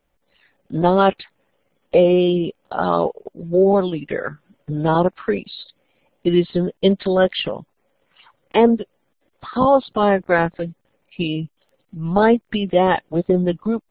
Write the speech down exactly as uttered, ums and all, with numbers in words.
not a uh, war leader, not a priest. It is an intellectual. And Paul's biography might be that within the group